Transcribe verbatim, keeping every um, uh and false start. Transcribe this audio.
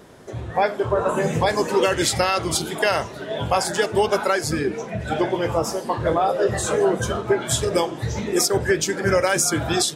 Vai no departamento, vai no outro lugar do estado, você fica, passa o dia todo atrás de, de documentação e papelada e isso tira o tempo do cidadão. Esse é o objetivo de melhorar esse serviço.